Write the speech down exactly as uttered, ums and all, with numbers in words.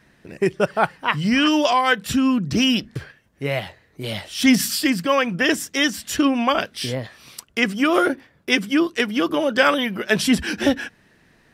You are too deep. Yeah, yeah. She's she's going, this is too much. Yeah. If you're if you if you're going down on your and she's